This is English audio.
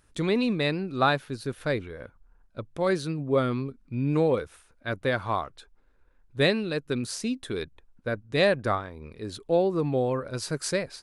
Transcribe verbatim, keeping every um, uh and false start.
To many men, life is a failure. A poison worm gnaweth at their heart. Then let them see to it that their dying is all the more a success.